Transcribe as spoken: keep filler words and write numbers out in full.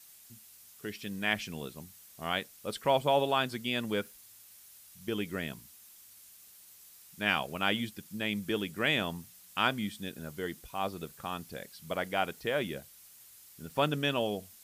Christian nationalism. All right, let's cross all the lines again with Billy Graham. Now, when I use the name Billy Graham, I'm using it in a very positive context. But I got to tell you, in the fundamental